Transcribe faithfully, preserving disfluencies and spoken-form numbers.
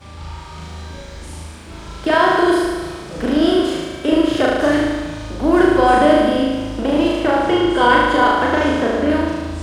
क्या तुस ग्रीन्ज इन शक्कर गुड़ पौडर गी मेरी शापिंग कार्ट चा हटाई सकदे ओ